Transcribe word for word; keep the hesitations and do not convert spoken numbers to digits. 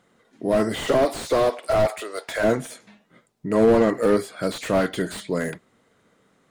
Why the shot stopped after the tenth, no one on Earth has tried to explain.